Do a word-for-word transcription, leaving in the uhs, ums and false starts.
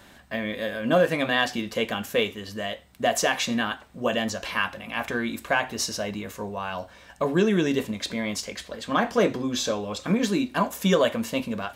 I mean, another thing I'm going to ask you to take on faith is that that's actually not what ends up happening. After you've practiced this idea for a while, a really, really different experience takes place. When I play blues solos, I'm usually, I don't feel like I'm thinking about